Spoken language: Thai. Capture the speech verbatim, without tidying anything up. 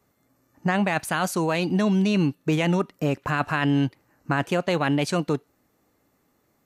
นางแบบสาวสวยนุ่มนิ่มปิยนุชเอกพาพันธ์มาเที่ยวไต้หวันในช่วงตรุษ